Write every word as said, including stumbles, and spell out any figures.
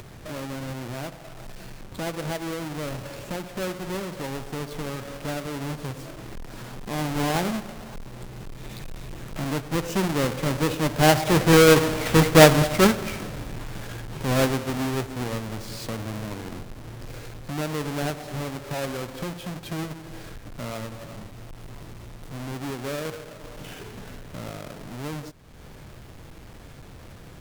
Glad to have you in the sanctuary today, as well as those who are gathering with us online. I'm Rick Dixon, the transitional pastor here at First Baptist Church. Delighted to be with you on this Sunday morning. Remember the maps I want to call your attention to. Uh, you may be aware, uh, Wednesday,